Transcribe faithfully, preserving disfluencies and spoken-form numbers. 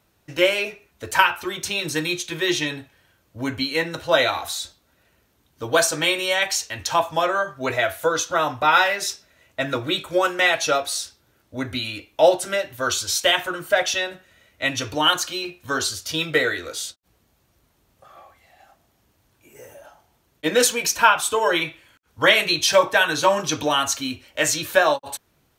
Today, the top three teams in each division would be in the playoffs. The Wessamaniacs and Tough Mudder would have first-round byes, and the week one matchups would be Ultimate versus Stafford Infection and Jablonski versus Team Berryless. Oh, yeah. Yeah. In this week's top story, Randy choked on his own Jablonski as he fell